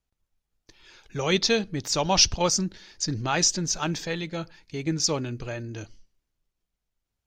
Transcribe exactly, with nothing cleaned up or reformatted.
Leute mit Sommersprossen sind meistens anfälliger gegen Sonnenbrände.